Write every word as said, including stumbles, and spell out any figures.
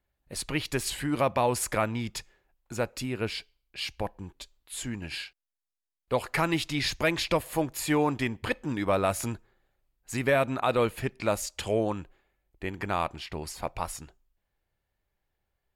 Es bricht des Führerbaus Granit, satirisch, spottend, zynisch. Doch kann ich die Sprengstofffunktion den Briten überlassen? Sie werden Adolf Hitlers Thron den Gnadenstoß verpassen.